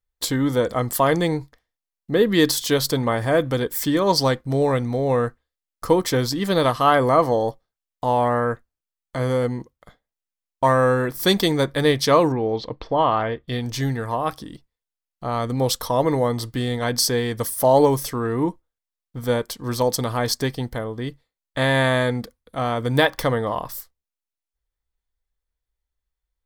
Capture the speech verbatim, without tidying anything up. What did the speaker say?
too, that I'm finding, maybe it's just in my head, but it feels like more and more coaches, even at a high level, are um, are thinking that N H L rules apply in junior hockey. Uh, the most common ones being, I'd say, the follow-through that results in a high sticking penalty, and uh, the net coming off.